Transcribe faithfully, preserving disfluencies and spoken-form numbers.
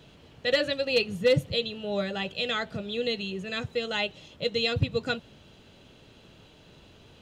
that doesn't really exist anymore, like in our communities. And I feel like if the young people come